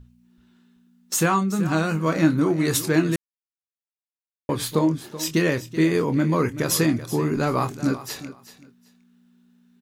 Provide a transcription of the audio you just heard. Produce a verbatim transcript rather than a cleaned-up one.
Stranden här var ännu ogästvänlig. Avstånd, skräpig och med mörka sänkor där vattnet